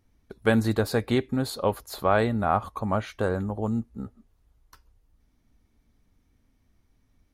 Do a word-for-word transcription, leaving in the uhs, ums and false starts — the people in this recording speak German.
wenn Sie das Ergebnis auf zwei Nachkommastellen runden.